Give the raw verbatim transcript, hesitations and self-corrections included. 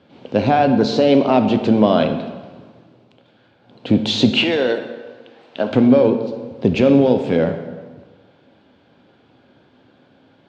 that had the same object in mind, to secure and promote the general welfare